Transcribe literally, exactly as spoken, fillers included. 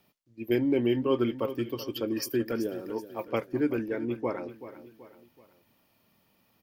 Divenne membro del Partito Socialista Italiano a partire dagli anni quaranta.